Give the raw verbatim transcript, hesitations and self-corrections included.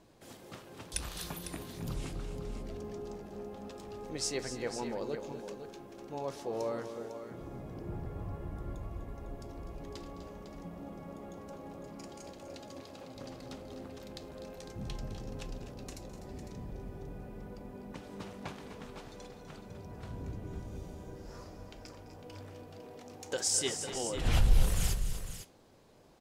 Let me see if I can get one more. Look more for. The Sith Order.